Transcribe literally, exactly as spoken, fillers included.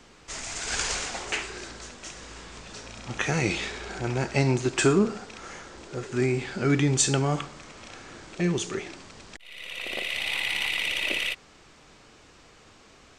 Okay, and that ends the tour of the Odeon Cinema Aylesbury.